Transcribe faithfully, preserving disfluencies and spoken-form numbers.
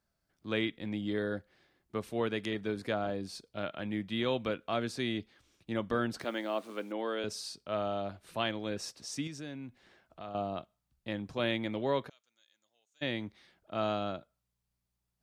late in the year before they gave those guys a, a new deal. But obviously, you know, Burns coming off of a Norris uh, finalist season uh, and playing in the World Cup and the, and the whole thing, uh,